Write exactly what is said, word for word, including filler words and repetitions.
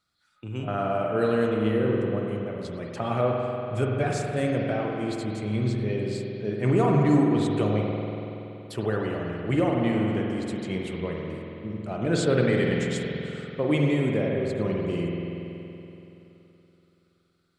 Mhm. uh, earlier in the year with the one game that was in Lake Tahoe. The best thing about these two teams is, and we all knew it was going to where we are now. We all knew that these two teams were going to meet. Uh, Minnesota made it interesting, but we knew that it was going to be